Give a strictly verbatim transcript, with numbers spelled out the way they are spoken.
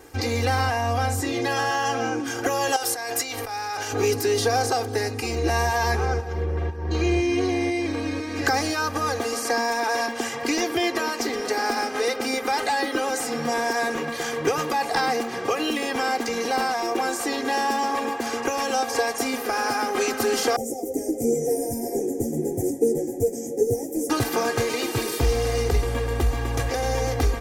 Roll up Sativa with two shots of tequila. Kaya Bolisa, give me that ginger, make it bad I know see man. No bad eye, only my dealer. Once in now, roll up Sativa with two shots of tequila.